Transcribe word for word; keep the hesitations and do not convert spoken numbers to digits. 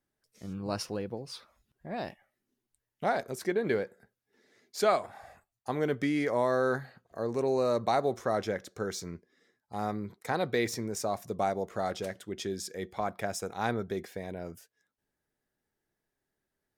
and less labels. All right. All right, let's get into it. So I'm going to be our, our little uh, Bible Project person. I'm kind of basing this off of the Bible Project, which is a podcast that I'm a big fan of.